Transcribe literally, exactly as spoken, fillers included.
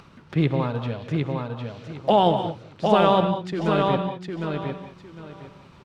People out of jail. People out of jail. All of them. Just like all two million people. Two million people.